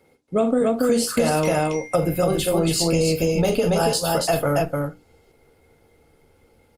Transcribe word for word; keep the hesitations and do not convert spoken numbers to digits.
Robert, Robert Christgau of the Village Voice gave Make It Last Forever.